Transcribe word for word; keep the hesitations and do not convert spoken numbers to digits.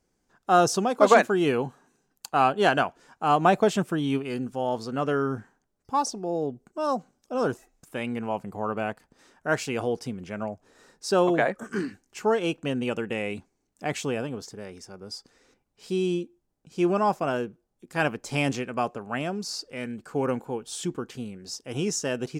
Uh, so my question oh, for you, uh, yeah, no, uh, my question for you involves another possible, well, another thing involving quarterback, or actually a whole team in general. So okay. Troy Aikman the other day, actually, I think it was today he said this, he he went off on a kind of a tangent about the Rams and quote unquote super teams. And he said that he